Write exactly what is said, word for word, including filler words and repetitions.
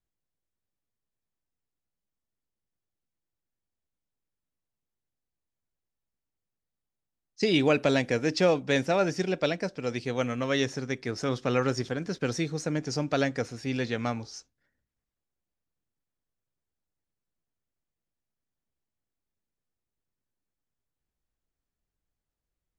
Sí, igual palancas. De hecho, pensaba decirle palancas, pero dije, bueno, no vaya a ser de que usemos palabras diferentes, pero sí, justamente son palancas, así les llamamos.